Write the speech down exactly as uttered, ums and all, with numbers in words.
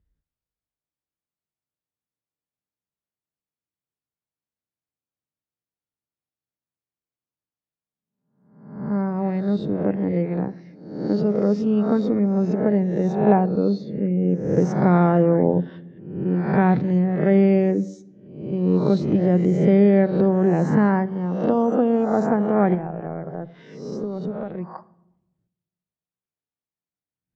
Ah, bueno, súper me alegra. Nosotros sí consumimos diferentes platos, eh, pescado, eh, carne de res, eh, costillas de cerdo, lasaña, todo fue bastante variado, la verdad. Estuvo súper rico.